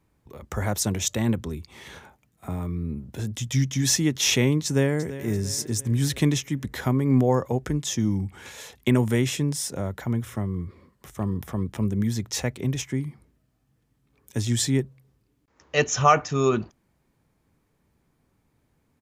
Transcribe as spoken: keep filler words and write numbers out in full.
perhaps understandably. Um, do, do, do you see a change there? Is is the music industry becoming more open to innovations uh, coming from from from from the music tech industry, as you see it? It's hard to